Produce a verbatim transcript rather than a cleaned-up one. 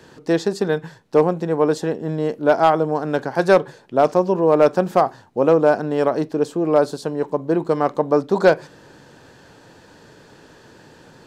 এসেছিলেন তখন তিনি বলেছিলেন ইন্নী লা আ'লামু আন্নাকা হাজার লা তাদুর ওয়া লা তানফা ওয়ালাউলা আন্নী রাআইতু রাসূলুল্লাহ সাল্লাল্লাহু আলাইহি ওয়াসাল্লাম ইয়াকব্বিলুকা মা ক্বাব্বালতুকা।